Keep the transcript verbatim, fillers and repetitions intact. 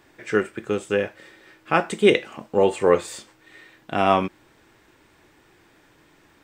manufacturers because they're hard to get, Rolls-Royce. Um,